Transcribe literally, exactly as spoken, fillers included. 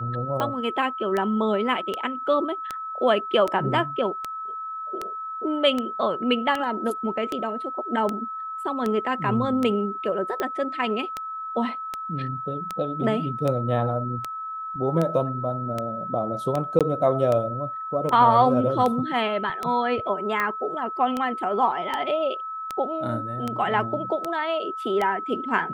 Đúng rồi. Xong rồi người ta kiểu là mời lại để ăn cơm ấy. Ui, kiểu cảm giác ừ. kiểu mình ở mình đang làm được một cái gì đó cho cộng đồng, xong rồi người ta cảm ừ. ơn mình kiểu là rất là chân thành ấy. Ui. Ừ. Tại vì bình, bình thường ở nhà là bố mẹ toàn bằng bảo là xuống ăn cơm cho tao nhờ, đúng không? Quá được không, không hề bạn ơi, ở nhà cũng là con ngoan trò giỏi đấy, cũng à, đấy, gọi là cũng cũng đấy, chỉ là thỉnh thoảng